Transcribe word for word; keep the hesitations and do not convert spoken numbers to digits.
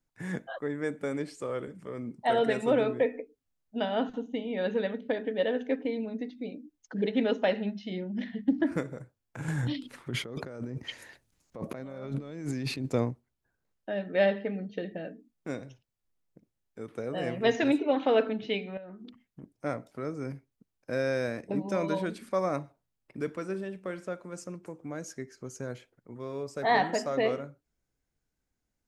Ficou inventando história pra, pra Ela criança demorou pra. dormir. Nossa, sim, eu lembro que foi a primeira vez que eu fiquei muito, tipo, descobri que meus pais mentiam. Fico chocado, hein? Papai Noel não existe, então. Ai, eu fiquei muito chocada. É, eu até É, lembro. mas foi muito bom falar contigo. Ah, prazer. É, Eu então, deixa eu vou. te falar. Depois a gente pode estar conversando um pouco mais. O que que você acha? Eu vou sair para Ah, pode almoçar ser. agora.